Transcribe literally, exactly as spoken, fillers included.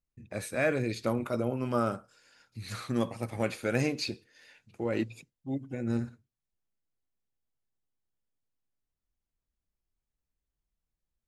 É sério? Eles estão cada um numa, numa plataforma diferente? Pô, aí dificulta, né?